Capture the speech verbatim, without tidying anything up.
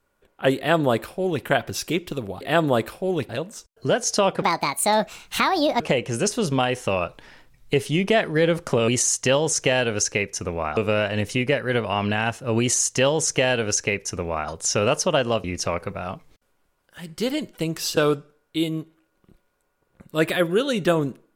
I am like, holy crap, Escape to the Wild. I am like, holy wilds. Let's talk about that. So how are you? Okay, because this was my thought. If you get rid of Chloe, are we still scared of Escape to the Wild? And if you get rid of Omnath, are we still scared of Escape to the Wild? So that's what I'd love you to talk about. I didn't think so. In, like, I really don't